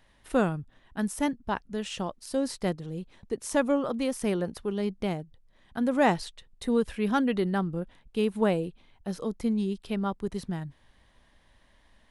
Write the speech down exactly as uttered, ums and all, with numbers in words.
firm, and sent back their shot so steadily that several of the assailants were laid dead, and the rest, two or three hundred in number, gave way as Ottigny came up with his men.